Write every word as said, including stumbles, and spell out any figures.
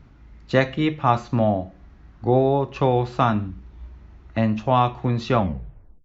Jacki Passmore, Goh Choo San and Chua Koon Siong